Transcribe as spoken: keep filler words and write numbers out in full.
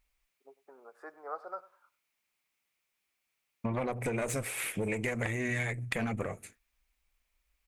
ممكن سيدني مثلا. غلط للأسف، والإجابة هي كانبرا.